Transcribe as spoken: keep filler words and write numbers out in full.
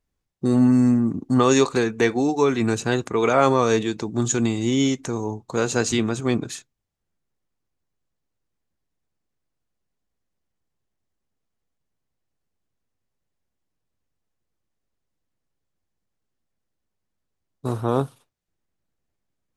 un, un audio que de Google y no está en el programa, o de YouTube un sonidito, o cosas así, más o menos. Ajá.